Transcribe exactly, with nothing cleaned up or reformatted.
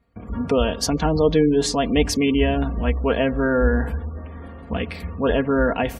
but sometimes I'll do just like mixed media, like whatever, like whatever I